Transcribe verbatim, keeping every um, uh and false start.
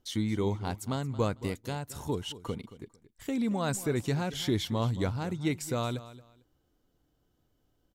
چویی رو حتماً با دقت خشک کنید. خیلی موثره که هر شش ماه یا هر یک سال